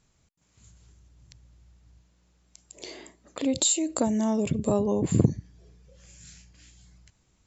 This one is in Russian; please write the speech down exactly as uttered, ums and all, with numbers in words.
включи канал рыболов